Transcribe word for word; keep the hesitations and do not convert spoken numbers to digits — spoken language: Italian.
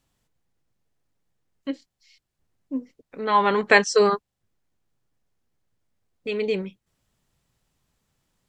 No, ma non penso. Dimmi, dimmi.